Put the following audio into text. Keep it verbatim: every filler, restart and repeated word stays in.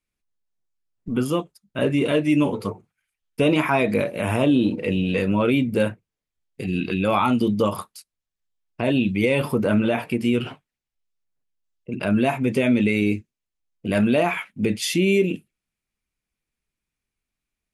بالظبط، ادي ادي نقطة. تاني حاجة، هل المريض ده اللي هو عنده الضغط، هل بياخد املاح كتير؟ الاملاح بتعمل ايه؟ الاملاح بتشيل.